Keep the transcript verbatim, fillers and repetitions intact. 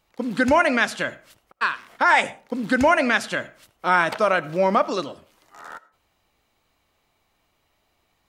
Good morning, Master. Ah, hi. Good morning, Master. I thought I'd warm up a little.